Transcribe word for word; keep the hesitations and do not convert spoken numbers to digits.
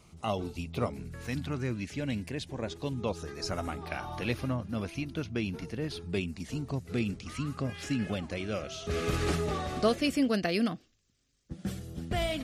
Auditrom, Centro de Audición en Crespo Rascón doce de Salamanca. Teléfono novecientos veintitrés veinticinco veinticinco cincuenta y dos. doce y cincuenta y uno.